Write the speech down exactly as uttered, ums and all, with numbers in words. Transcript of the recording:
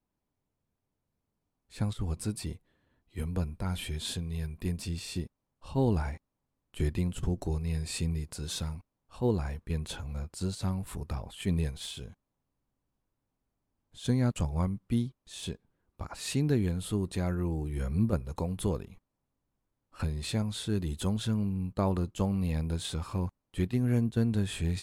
像是我自己原本大学是念电机系，后来决定出国念心理咨商，后来变成了咨商辅导训练师。生涯转弯 B 是把新的元素加入原本的工作里，很像是李宗盛到了中年的时候决定认真的学